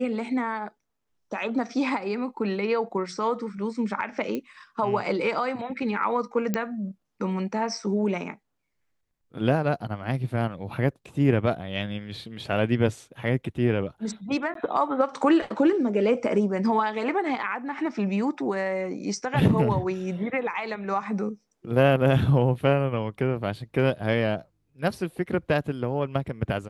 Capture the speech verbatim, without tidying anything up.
اللي احنا تعبنا فيها ايام الكليه وكورسات وفلوس ومش عارفه ايه، هو مم. ال إيه آي ممكن يعوض كل ده ب- بمنتهى السهوله يعني. لا لا انا معاكي فعلا، وحاجات كتيره بقى يعني، مش مش على دي بس، حاجات كتيره بقى. مش دي بس، اه بالظبط، كل كل المجالات تقريبا، هو غالبا هيقعدنا احنا في البيوت ويشتغل هو ويدير العالم لوحده. لا لا هو فعلا هو كده، فعشان كده هي نفس الفكره بتاعت اللي هو المكن بتاع